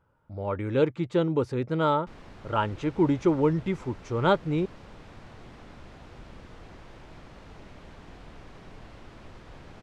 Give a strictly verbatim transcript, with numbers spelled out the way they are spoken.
Modular kitchen बसयतना रांदचे कुडीच्यो वण्टी फुटच्यो नात न्ही?